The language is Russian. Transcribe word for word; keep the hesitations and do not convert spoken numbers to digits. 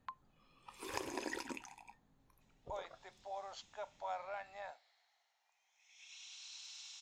Ой, ты, порушка, параня.